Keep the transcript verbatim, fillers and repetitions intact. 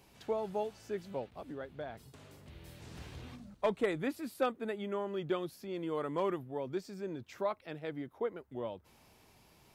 twelve volt, six volt. I'll be right back. Okay, this is something that you normally don't see in the automotive world. This is in the truck and heavy equipment world.